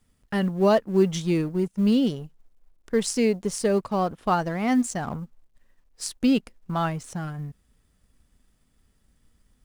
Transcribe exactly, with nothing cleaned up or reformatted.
And what would you with me? Pursued the so-called Father Anselm. Speak, my son.